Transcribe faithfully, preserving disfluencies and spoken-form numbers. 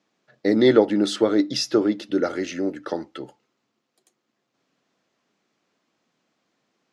est né lors d'une soirée historique de la région du Kanto.